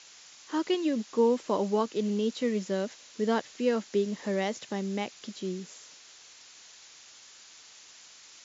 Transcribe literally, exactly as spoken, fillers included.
How can you go for a walk in a nature reserve without fear of being harassed by McKitchees?